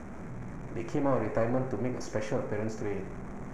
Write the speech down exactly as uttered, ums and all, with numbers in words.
They came out of retirement to make a special appearance today.